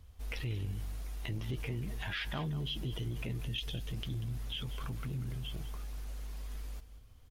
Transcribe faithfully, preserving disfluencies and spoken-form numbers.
Krähen entwickeln erstaunlich intelligente Strategien zur Problemlösung.